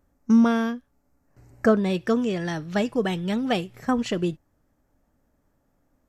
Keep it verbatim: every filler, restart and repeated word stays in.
Ma. Câu này có nghĩa là váy của bạn ngắn vậy, không sợ bị